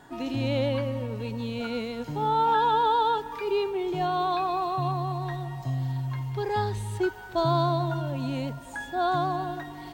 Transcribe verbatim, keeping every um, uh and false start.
Древнего Кремля просыпается